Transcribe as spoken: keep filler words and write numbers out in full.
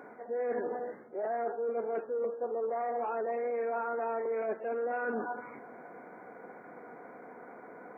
يقول الرسول صلى الله عليه وعلى آله وسلم: